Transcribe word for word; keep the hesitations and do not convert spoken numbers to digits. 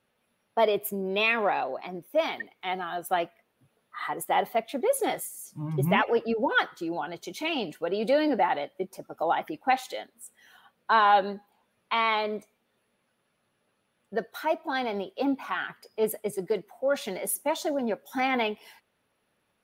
but it's narrow and thin. And I was like, how does that affect your business? Mm-hmm. Is that what you want? Do you want it to change? What are you doing about it? The typical I P questions. Um, and the pipeline and the impact is, is a good portion, especially when you're planning.